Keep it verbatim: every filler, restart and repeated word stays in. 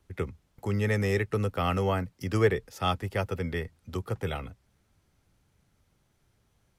ും കുഞ്ഞിനെ നേരിട്ടൊന്ന് കാണുവാൻ ഇതുവരെ സാധിക്കാത്തതിൻ്റെ ദുഃഖത്തിലാണ്.